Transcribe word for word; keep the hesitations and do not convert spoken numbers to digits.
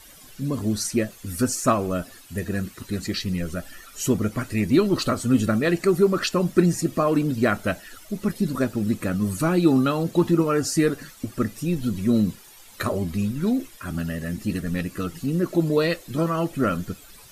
Uma Rússia vassala da grande potência chinesa. Sobre a pátria dele, nos Estados Unidos da América, ele vê uma questão principal e imediata. O Partido Republicano vai ou não continuar a ser o partido de um caudilho, à maneira antiga da América Latina, como é Donald Trump?